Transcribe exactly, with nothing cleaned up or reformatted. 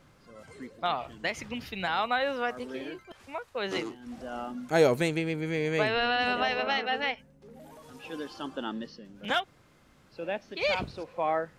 Ó, dez segundos final, nós vai ter que ir uma coisa aí. Aí, ó, vem, vem, vem, vem, vem, vem. Vai, vai, vai, vai, vai, vai, vai, vai. I'm sure there's something I'm missing. But... Nope. So that's the top so far.